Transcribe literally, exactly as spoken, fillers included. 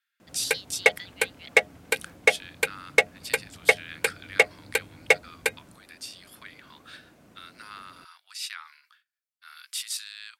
奇迹跟渊源。是，那很谢谢主持人可亮哈，给我们这个宝贵的机会哈。呃，那我想，呃，其实